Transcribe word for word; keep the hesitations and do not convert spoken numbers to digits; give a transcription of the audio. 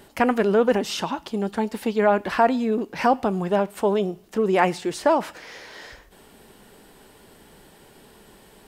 kind of a little bit of shock, you know, trying to figure out how do you help them without falling through the ice yourself.